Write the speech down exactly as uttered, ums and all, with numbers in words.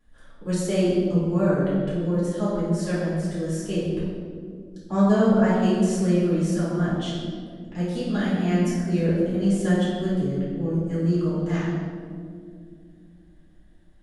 or say a word towards helping servants to escape. Although I hate slavery so much, I keep my hands clear of any such wicked or illegal act.